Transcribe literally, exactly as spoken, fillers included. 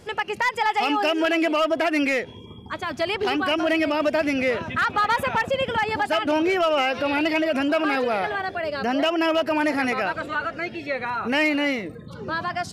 में पाकिस्तान चला जाइए। हम कम बनेंगे बाबा बता देंगे। अच्छा चलिए हम कम बनेंगे बाबा बता देंगे। आप बाबा से पर्ची निकलवाइए। सब ढोंगी बाबा है, कमाने खाने का धंधा बना हुआ है, धंधा बना हुआ कमाने खाने का। स्वागत नहीं कीजिएगा। नहीं नहीं बाबा का